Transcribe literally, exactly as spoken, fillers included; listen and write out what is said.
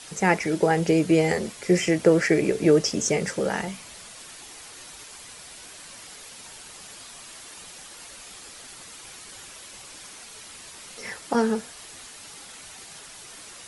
价值观这边就是都是有有体现出来。哇，